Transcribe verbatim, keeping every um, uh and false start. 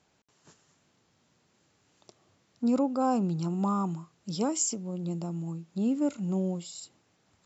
не ругай меня мама я сегодня домой не вернусь